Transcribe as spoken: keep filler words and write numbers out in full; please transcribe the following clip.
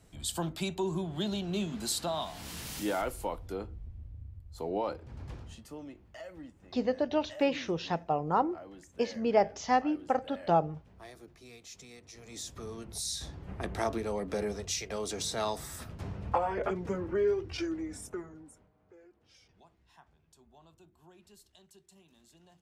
from people who really knew the star. Yeah, I fucked her. So what? She told me everything. Qui de tots els peixos sap el nom és mirat savi per tothom. I have a P H D at Judy Spoods. I probably know her better than she knows herself. I am the real Judy Spoons, bitch. What happened to one of the greatest entertainers in the